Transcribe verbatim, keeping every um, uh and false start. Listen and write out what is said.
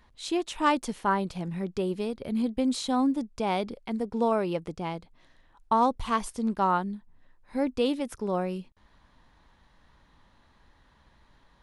She had tried to find him, her David, and had been shown the dead and the glory of the dead, all past and gone, her David's glory.